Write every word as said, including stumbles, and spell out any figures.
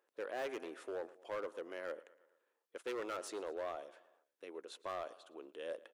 Their agony formed part of their merit. If they were not seen alive, they were despised when dead.